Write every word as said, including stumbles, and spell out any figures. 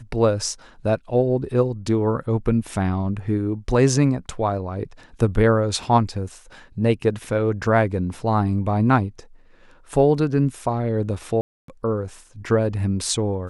bliss that old ill-doer open found, who, blazing at twilight, the barrows haunteth, naked foe dragon flying by night. Folded in fire the full earth dread him sore,